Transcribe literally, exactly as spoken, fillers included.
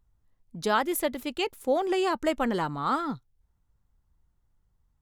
ஜாதி சர்டிபிகேட் போன்லயே அப்ளை பண்ணலாமா?